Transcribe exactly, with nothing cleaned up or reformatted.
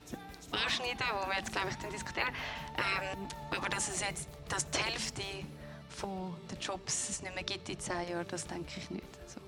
rausschneiden, wo wir jetzt, glaube ich, diskutieren. Ähm, aber dass es jetzt dass die Hälfte von den Jobs es nicht mehr gibt in zehn Jahren, das denke ich nicht. Also.